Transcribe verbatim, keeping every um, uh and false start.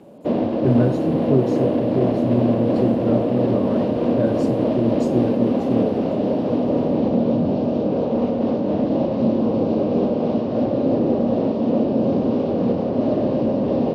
The most inclusive begins moving to the double line, thus includes the ability.